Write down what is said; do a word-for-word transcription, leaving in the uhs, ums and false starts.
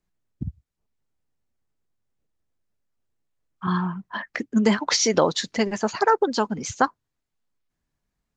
아, 그- 근데 혹시 너 주택에서 살아본 적은 있어?